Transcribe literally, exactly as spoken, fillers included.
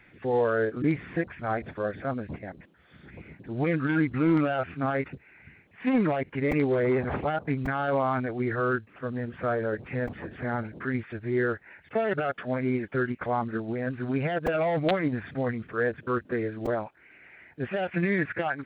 for at least six nights for our summit attempt. The wind really blew last night. Seemed like it anyway, and the flapping nylon that we heard from inside our tents, it sounded pretty severe. It's probably about twenty to thirty kilometer winds, and we had that all morning this morning for Ed's birthday as well. This afternoon it's gotten